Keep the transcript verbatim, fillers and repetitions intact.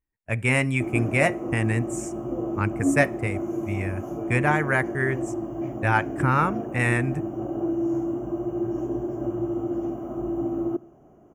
Again, you can get Penance on cassette tape via good eye records dot com and